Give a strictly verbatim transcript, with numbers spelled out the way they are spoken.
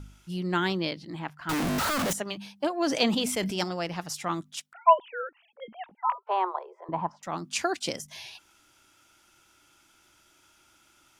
united and have common purpose. I mean, it was, and he said the only way to have a strong ch- families and to have strong churches.